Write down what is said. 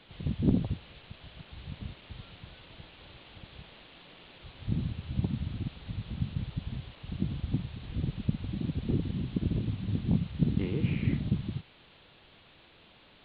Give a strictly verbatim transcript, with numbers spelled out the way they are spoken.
Ish.